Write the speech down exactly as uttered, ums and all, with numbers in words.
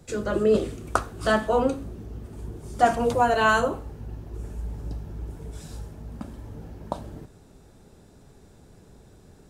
Yo también. Tacón, tacón cuadrado.